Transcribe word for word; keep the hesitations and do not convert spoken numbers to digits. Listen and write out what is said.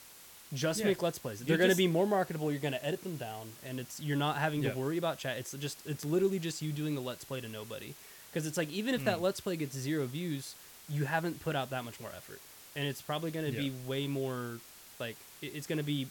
Just yeah. make Let's Plays. They're going to be more marketable. You're going to edit them down, and it's you're not having yeah. to worry about chat. It's just it's literally just you doing the Let's Play to nobody. Because it's like, even if mm. that Let's Play gets zero views, you haven't put out that much more effort. And it's probably going to yeah. be way more, like, it's going to be